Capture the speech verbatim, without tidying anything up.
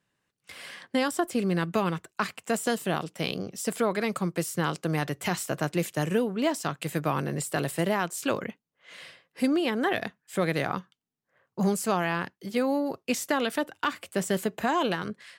När jag sa till mina barn att akta sig för allting så frågade en kompis snällt om jag hade testat att lyfta roliga saker för barnen istället för rädslor. Hur menar du? Frågade jag. Och hon svarade, jo, istället för att akta sig för pölen